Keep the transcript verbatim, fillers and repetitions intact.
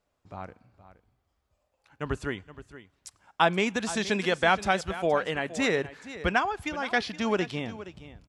about it. About it. Number three. Number three. I made the decision, I made the to, get decision to get baptized before, and I did, and I did, but now I feel like I should do it again.